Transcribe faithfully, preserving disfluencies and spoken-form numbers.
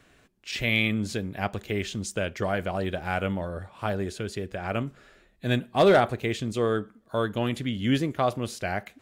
chains and applications that drive value to Atom or highly associated to Atom. And then other applications are, are going to be using Cosmos Stack